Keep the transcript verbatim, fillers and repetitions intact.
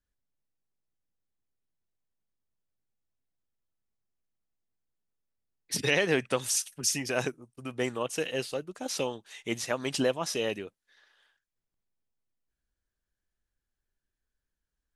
Sério? Então, tipo assim, já- tudo bem, nossa, é só educação. Eles realmente levam a sério.